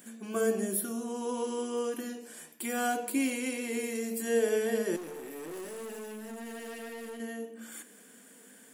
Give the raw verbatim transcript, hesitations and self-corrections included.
मंजूर क्या कीजे।